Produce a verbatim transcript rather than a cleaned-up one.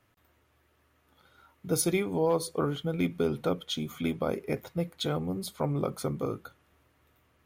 The city was originally built up chiefly by ethnic Germans from Luxembourg.